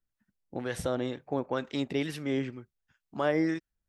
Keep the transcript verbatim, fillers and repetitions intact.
conversando em- com- com- entre eles mesmos. Mas